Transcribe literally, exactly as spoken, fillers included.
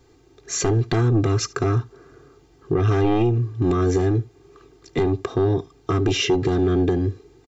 Santa Bhaskar, Rahayu Mahzam, and Paul Abisheganaden.